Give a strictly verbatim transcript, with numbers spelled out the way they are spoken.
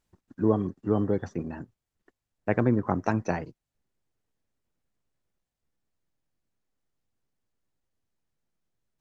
ร่วมร่วมด้วยกับสิ่งนั้นและก็ไม่มีความตั้งใจ